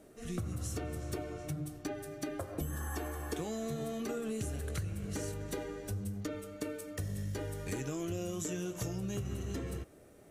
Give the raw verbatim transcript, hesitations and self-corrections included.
Tombent les actrices et dans leurs yeux chromés